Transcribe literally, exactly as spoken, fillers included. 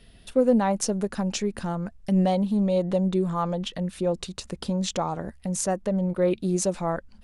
where the knights of the country come, and then he made them do homage and fealty to the king's daughter, and set them in great ease of heart.